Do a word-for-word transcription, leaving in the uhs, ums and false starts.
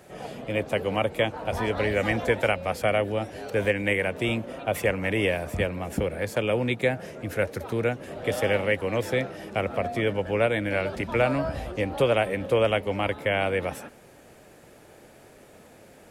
en esta comarca ha sido precisamente traspasar agua desde el Negratín hacia Almería, hacia Almanzora. Esa es la única infraestructura que se le reconoce al Partido Popular en el altiplano y en toda la, en toda la comarca de Baza.